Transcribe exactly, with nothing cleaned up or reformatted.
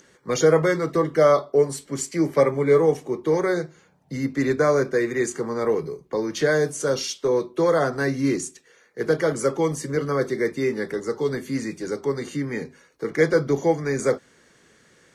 Моше Рабейну только он спустил формулировку Торы и передал это еврейскому народу. Получается, что Тора, она есть. Это как закон всемирного тяготения, как законы физики, законы химии. Только это духовный закон.